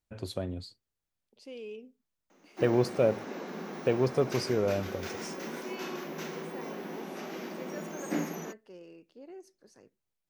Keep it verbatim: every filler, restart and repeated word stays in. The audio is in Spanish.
tus sueños. Sí, ¿Te gusta, te gusta tu ciudad entonces? sí, esa es. Si estás con la persona que quieres, pues ahí.